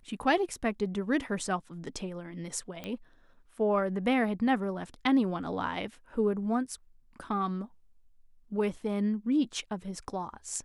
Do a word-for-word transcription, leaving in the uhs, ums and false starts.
She quite expected to rid herself of the tailor in this way, for the bear had never left anyone alive who had once come within reach of his claws.